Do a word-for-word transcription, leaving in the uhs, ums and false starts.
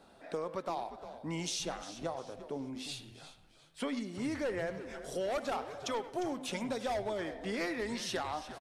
得不到你想要的东西呀。所以一个人活着就不停地要为别人想。